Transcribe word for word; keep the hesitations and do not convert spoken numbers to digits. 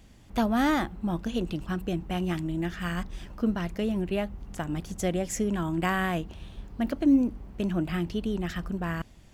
แต่ว่าหมอก็เห็นถึงความเปลี่ยนแปลงอย่างหนึ่งนะคะคุณบาสก็ยังเรียกสามารถที่จะเรียกชื่อน้องได้มันก็เป็นเป็นหนทางที่ดีนะคะคุณบาส